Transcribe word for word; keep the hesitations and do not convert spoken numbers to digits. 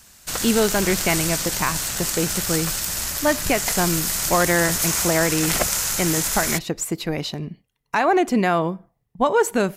Evo's understanding of the task is basically, let's get some order and clarity in this partnership situation. I wanted to know, what was the